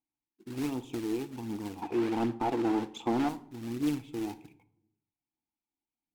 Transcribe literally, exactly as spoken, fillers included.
L'Unione Soviètica, Bangladesh i gran part de Botswana, Namíbia i Sud-àfrica.